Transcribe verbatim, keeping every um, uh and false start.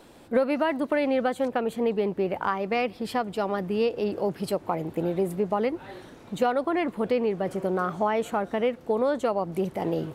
রবিবার দুপুরে নির্বাচন কমিশনে বিএনপির আয় ব্যয়ের হিসাব জমা দিয়ে এই অভিযোগ করেন তিনি। রিজভী বলেন, জনগণের ভোটে নির্বাচিত না হওয়ায় সরকারের কোনো জবাবদিহিতা নেই।